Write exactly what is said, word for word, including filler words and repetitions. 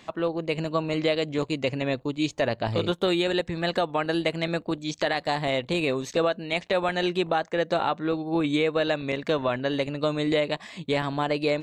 आप लोगों को देखने को मिल जाएगा, जो कि देखने में कुछ इस तरह का है। तो दोस्तों ये वाले फीमेल का बंडल देखने में कुछ इस तरह का है, ठीक है। उसके बाद नेक्स्ट बंडल की बात करें तो आप लोगों को ये वाला मेल का बंडल देखने को मिल जाएगा। ये हमारे गेम